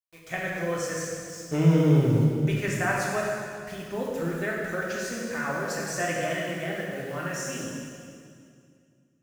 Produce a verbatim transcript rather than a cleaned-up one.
chemical assistance. Mm. Because that's what people, through their purchasing powers, have said again and again that they want to see.